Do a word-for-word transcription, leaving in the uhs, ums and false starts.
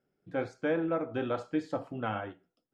Interstellar della stessa Funai.